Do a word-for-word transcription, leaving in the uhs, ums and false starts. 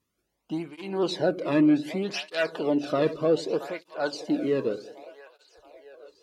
Die Venus hat einen viel stärkeren Treibhauseffekt als die Erde.